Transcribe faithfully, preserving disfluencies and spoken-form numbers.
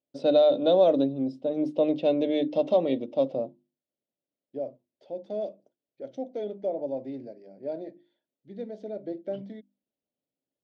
Mesela ne vardı Hindistan? Hindistan'ın kendi bir Tata mıydı? Tata. Ya Tata ya çok dayanıklı arabalar değiller ya. Yani bir de mesela beklenti